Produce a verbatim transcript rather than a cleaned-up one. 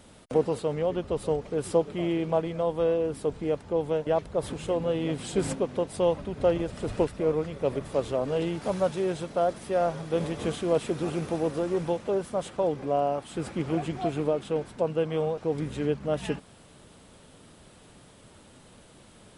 Bo to są miody, to są soki malinowe, soki jabłkowe, jabłka suszone i wszystko to, co tutaj jest przez polskiego rolnika wytwarzane. I mam nadzieję, że ta akcja będzie cieszyła się dużym powodzeniem, bo to jest nasz hołd dla wszystkich ludzi, którzy walczą z pandemią COVID dziewiętnaście.